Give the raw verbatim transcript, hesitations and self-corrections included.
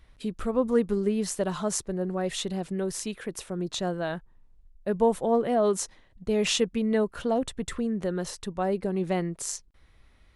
He probably believes that a husband and wife should have no secrets from each other. Above all else, there should be no cloud between them as to bygone events.